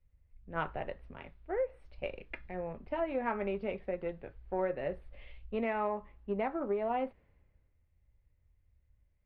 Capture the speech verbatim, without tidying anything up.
Not that it's my first take. I won't tell you how many takes I did before this. You know, you never realize